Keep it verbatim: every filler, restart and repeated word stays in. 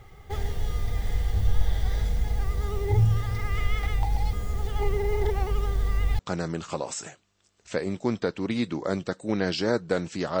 من خلاصه. فإن كنت تريد أن تكون جادا في